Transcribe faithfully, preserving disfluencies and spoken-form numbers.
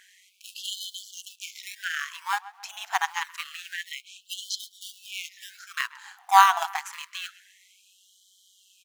ค่ะอิงว่าที่นี่พนักงานเฟรนลี่มากเลยอิงชอบที่คือแบบกว้างแล้ว facility